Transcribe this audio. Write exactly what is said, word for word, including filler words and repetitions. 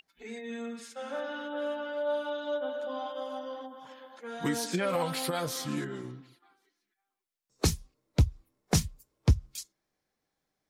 We still don't trust you.